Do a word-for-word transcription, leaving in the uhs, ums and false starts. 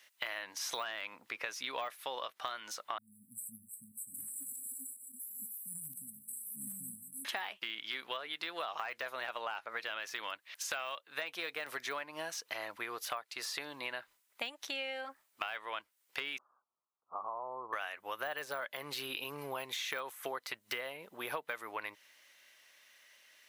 and slang, because you are full of puns on... Try. You, well, you do well. I definitely have a laugh every time I see one. So thank you again for joining us, and we will talk to you soon, Nina. Thank you. Bye, everyone. Peace. All right. Well, that is our N G Ingwen show for today. We hope everyone... In-